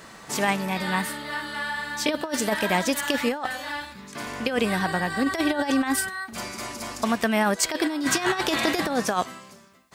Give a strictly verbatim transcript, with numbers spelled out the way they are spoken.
しわいになります。塩麹だけで味付け不要、料理の幅がぐんと広がります。お求めはお近くの日夜マーケットでどうぞ。